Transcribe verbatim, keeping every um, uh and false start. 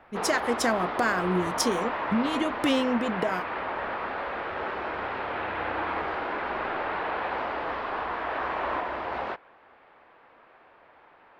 icake cawa apar wiye acel ngido piny bidok